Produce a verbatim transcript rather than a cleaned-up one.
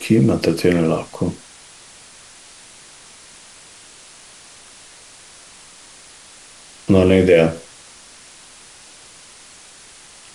Chi intrattiene l'acqua? Non ho idea.